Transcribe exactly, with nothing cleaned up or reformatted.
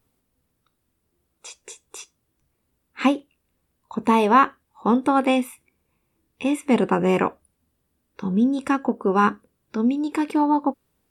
ちちち。はい。答えは本当です。Es verdadero。ドミニカ国はドミニカ共和国